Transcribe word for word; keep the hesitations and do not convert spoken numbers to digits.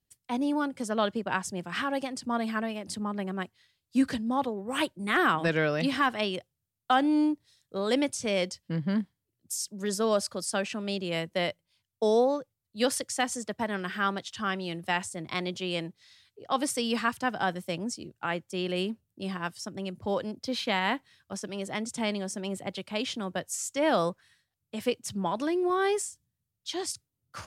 anyone, because a lot of people ask me, if how do I get into modeling? How do I get into modeling? I'm like, you can model right now. Literally. You have a unlimited mm-hmm. resource called social media that all your success is dependent on how much time you invest in energy. And obviously you have to have other things. You ideally, you have something important to share or something is entertaining or something is educational. But still, if it's modeling wise, just